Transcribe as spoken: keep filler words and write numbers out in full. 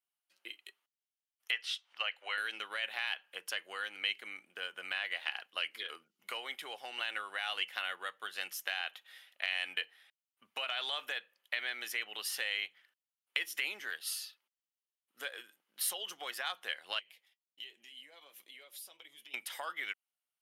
it's like wearing the red hat. It's like wearing the make 'em the the MAGA hat. Like yeah. going to a Homelander rally kind of represents that. And but I love that M M is able to say it's dangerous. The Soldier Boy's out there. Like you, you have a you have somebody who's being targeted